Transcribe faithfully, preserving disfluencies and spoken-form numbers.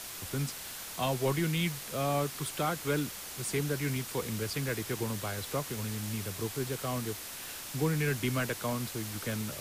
Since uh, what do you need uh, to start? Well, the same that you need for investing, that if you're going to buy a stock, you're going to need a brokerage account, you're going to need a demat account, so you can